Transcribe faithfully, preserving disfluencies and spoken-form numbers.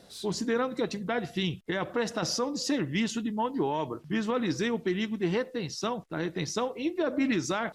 Considerando que a atividade fim é a prestação de serviço de mão de obra, visualizei o perigo de retenção, da retenção inviabilizar